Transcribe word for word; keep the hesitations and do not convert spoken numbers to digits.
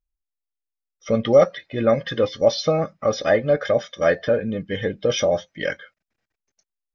Von dort gelangte das Wasser aus eigener Kraft weiter in den Behälter Schafberg.